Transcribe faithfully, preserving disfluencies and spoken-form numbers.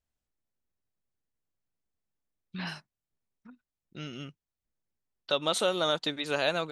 م- م. طب مثلا لما بتبقي زهقانة